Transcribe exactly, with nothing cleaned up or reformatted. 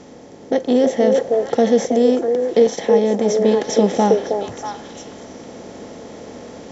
but yields have cautiously edged higher this week so far.